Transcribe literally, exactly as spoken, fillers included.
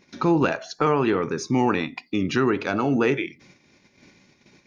Collapsed earlier this morning in Zurich. An old lady